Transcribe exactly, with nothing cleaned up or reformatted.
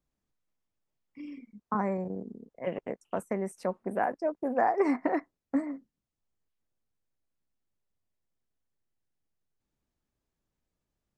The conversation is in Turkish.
Ay evet, Faselis çok güzel, çok güzel.